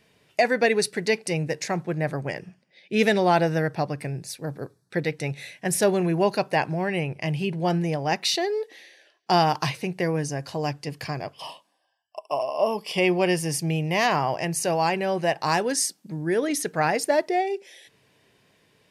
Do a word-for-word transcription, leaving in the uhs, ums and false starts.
everybody was predicting that Trump would never win. Even a lot of the Republicans were predicting. And so when we woke up that morning and he'd won the election, uh, I think there was a collective kind of, oh, okay, what does this mean now? And so I know that I was really surprised that day.